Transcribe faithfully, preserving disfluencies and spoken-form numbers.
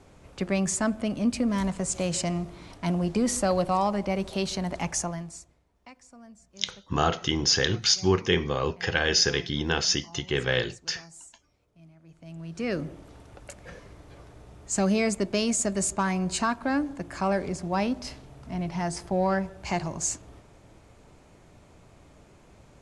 to bring something into manifestation, and we do so with all the dedication of excellence. Martin selbst wurde im Wahlkreis Regina City gewählt. So here's the base of the spine chakra. The color is white and it has four petals.